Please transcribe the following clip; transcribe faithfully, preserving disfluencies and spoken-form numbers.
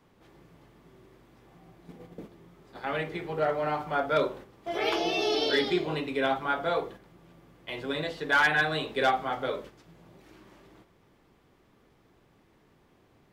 So how many people do I want off my boat? Three. Three people need to get off my boat. Angelina, Shaddai, and Eileen, get off my boat.